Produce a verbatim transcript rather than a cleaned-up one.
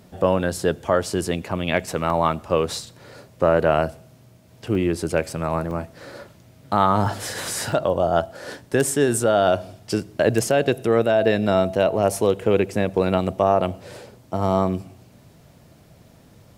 bonus, it parses incoming X M L on post, but uh, who uses X M L anyway? Uh, so uh, this is, uh, just, I decided to throw that in, uh, that last little code example in on the bottom. Um,